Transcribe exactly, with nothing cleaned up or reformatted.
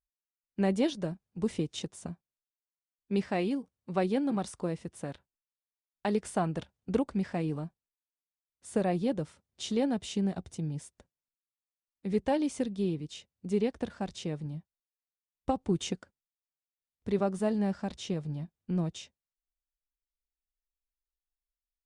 Надежда – буфетчица. Михаил – военно-морской офицер. Александр – друг Михаила. Сыроедов – член общины «Оптимист». Виталий Сергеевич – директор харчевни. Попутчик. Привокзальная харчевня. Ночь.